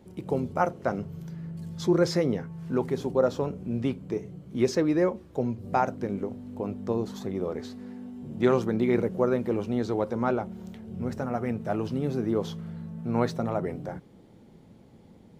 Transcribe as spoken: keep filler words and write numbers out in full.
y compartan su reseña, lo que su corazón dicte. Y ese video, compártenlo con todos sus seguidores. Dios los bendiga y recuerden que los niños de Guatemala no están a la venta. Los niños de Dios no están a la venta.